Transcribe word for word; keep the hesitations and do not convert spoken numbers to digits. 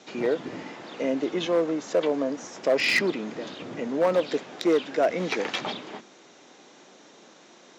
here, and the Israeli settlements start shooting them, and one of the kids got injured.